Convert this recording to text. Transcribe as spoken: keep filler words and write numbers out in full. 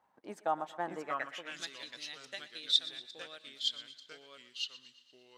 izgalmas vendégeket fogunk meghívni nektek, és amikor